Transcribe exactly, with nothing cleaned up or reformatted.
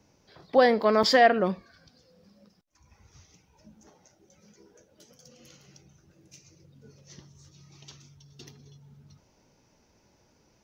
pueden conocerlo.